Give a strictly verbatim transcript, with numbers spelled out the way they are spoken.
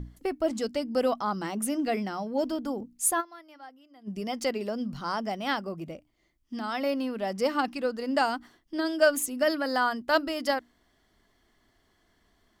Paper ಜೊತೆಗ್ ಬರೋ ಆ ಮ್ಯಾಗಜೀನ್‌ಗಳ್ನ ಓದೋದು ಸಾಮಾನ್ಯವಾಗಿ ನನ್ ದಿನಚರಿಲೊಂದ್ ಭಾಗನೇ ಆಗೋಗಿದೆ. ನಾಳೆ ನೀವ್ ರಜೆ ಹಾಕಿರೋದ್ರಿಂದ ನಂಗವ್ ಸಿಗಲ್ವಲ ಅಂತ ಬೇಜಾರು.